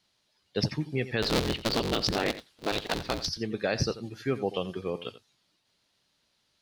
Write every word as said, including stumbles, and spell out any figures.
Das tut mir persönlich besonders leid, weil ich anfangs zu den begeisterten Befürwortern gehörte.